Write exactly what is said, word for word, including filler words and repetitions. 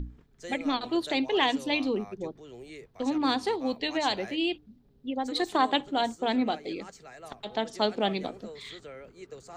But वहां पे उस टाइम पे लैंडस्लाइड्स हो रही थी बहुत, तो हम वहां से होते हुए आ रहे थे। ये ये बात शायद सात आठ पुरानी बात है, ये सात आठ साल पुरानी बात है।